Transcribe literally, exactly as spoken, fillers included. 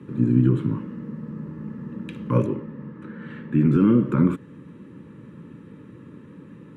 diese Videos mache. Also, in diesem Sinne, danke.